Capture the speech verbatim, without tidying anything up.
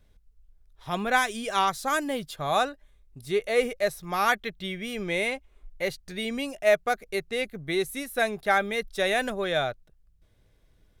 हमरा ई आशा नहि छल जे एहि स्मार्ट टीवीमे स्ट्रीमिंग ऐपक एतेक बेसी सङ्ख्यामे चयन होयत।